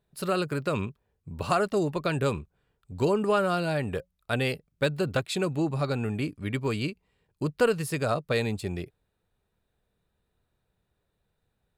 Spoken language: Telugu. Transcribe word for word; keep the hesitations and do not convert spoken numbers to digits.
సంవత్సరాల క్రితం, భారత ఉపఖండం గోండ్వానాల్యాండ్ అనే పెద్ద దక్షిణ భూభాగం నుండి విడిపోయి ఉత్తర దిశగా పయనించింది.